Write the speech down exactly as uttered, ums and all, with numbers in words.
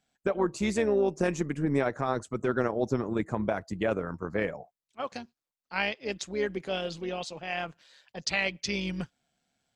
that we're teasing a little tension between the Iconics, but they're going to ultimately come back together and prevail. Okay. I, it's weird because we also have a tag team